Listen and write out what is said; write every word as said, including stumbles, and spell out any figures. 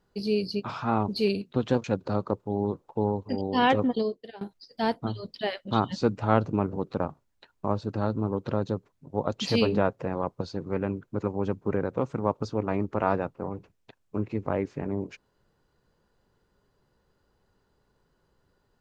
जी जी हाँ। जी। तो जब श्रद्धा कपूर को वो सिद्धार्थ जब मल्होत्रा, सिद्धार्थ हाँ मल्होत्रा है वो हाँ शायद। सिद्धार्थ मल्होत्रा। और सिद्धार्थ मल्होत्रा जब वो अच्छे बन जी जाते हैं वापस से विलन, मतलब वो जब बुरे रहते हैं फिर वापस वो लाइन पर आ जाते हैं, और उनकी वाइफ यानी